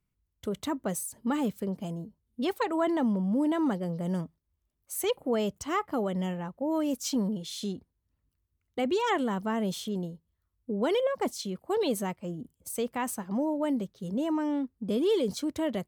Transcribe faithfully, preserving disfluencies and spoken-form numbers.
To tabbas mahaifinka ne ya faɗi wannan mummunan maganganun, sai kuwa ya taka wannan rago ya cinye shi. Ɗabi'ar labarin shi ne, wani lokaci ko me za ka yi sai ka samu wanda ke neman dalilin cutar da